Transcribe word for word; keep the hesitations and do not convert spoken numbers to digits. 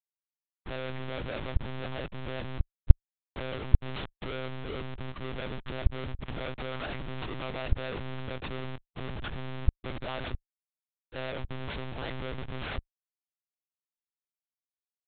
ähm, Erwartungen gehalten werden. Äh, und nicht ähm, irgendwo werden bleiben, sondern eigentlich immer weiter Innovation und, und alles äh, zum Einwirken.